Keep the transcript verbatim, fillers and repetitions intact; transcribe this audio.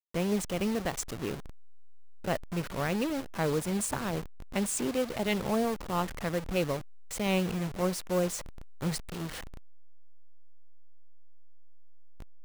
thing is getting the best of you. But before I knew it, I was inside and seated at an oilcloth-covered table, saying in a hoarse voice, "Roast beef."